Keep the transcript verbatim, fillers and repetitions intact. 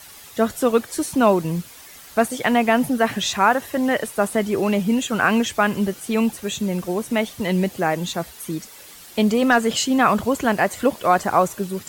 Doch zurück zu Snowden. Was ich an der ganzen Sache schade finde, ist, dass er die ohnehin schon angespannten Beziehungen zwischen den Großmächten in Mitleidenschaft zieht. Indem er sich China und Russland als Fluchtorte ausgesucht